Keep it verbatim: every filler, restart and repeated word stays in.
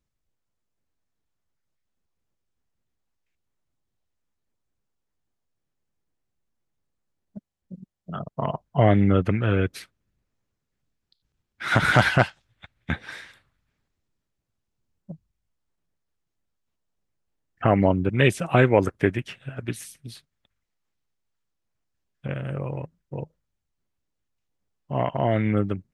A- Anladım, evet. Tamamdır. Neyse, Ayvalık dedik. Ya Biz e, o, o- a- anladım.